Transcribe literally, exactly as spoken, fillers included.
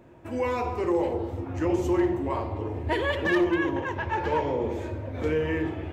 Cuatro. Yo soy cuatro. Uno, dos, tres.